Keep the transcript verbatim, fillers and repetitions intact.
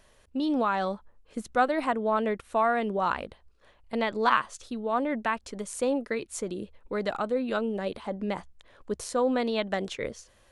Meanwhile, his brother had wandered far and wide, and at last he wandered back to the same great city where the other young knight had met with so many adventures.